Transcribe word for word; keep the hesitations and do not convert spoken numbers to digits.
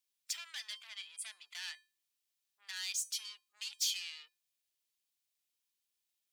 처음 만날 때 하는 인사입니다. Nice to meet you.